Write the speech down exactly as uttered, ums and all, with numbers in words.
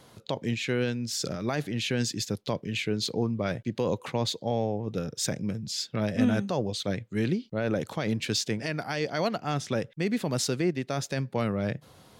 Top insurance, uh, life insurance is the top insurance owned by people across all the segments, right? And mm. I thought was like, really? Right? Like quite interesting. And I, I want to ask, like, maybe from a survey data standpoint, right?